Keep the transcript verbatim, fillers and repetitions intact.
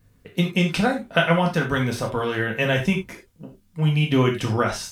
And, and can I, I wanted to bring this up earlier, and I think we need to address